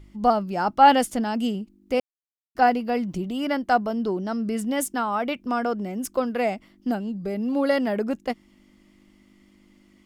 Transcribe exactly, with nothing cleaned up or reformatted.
ಒಬ್ಬ ವ್ಯಾಪಾರಸ್ಥನಾಗಿ, ತೆರಿಗೆ ಅಧಿಕಾರಿಗಳ್ ದಿಢೀರಂತ ಬಂದು ನಮ್ ಬಿಸ್ನೆಸ್‌ನ ಆಡಿಟ್ ಮಾಡೋದ್ ನೆನ್ಸ್‌ಕೊಂಡ್ರೆ ನಂಗ್ ಬೆನ್ಮೂಳೆ ನಡುಗುತ್ತೆ.